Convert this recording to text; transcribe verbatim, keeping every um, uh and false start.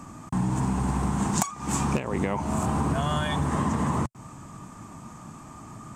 There we go. Nine.